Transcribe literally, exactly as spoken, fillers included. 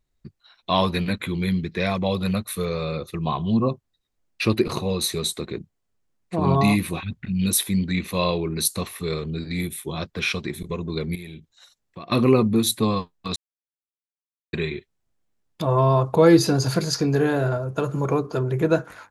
اقعد هناك يومين بتاع، بقعد هناك في في المعموره. شاطئ خاص يا اسطى كده، اه. ونضيف، وحتى الناس فيه نضيفه والاستاف نضيف، وحتى الشاطئ فيه برضه جميل. فاغلب يا اسطى اسكندريه. اه كويس، انا سافرت اسكندريه ثلاث مرات قبل كده.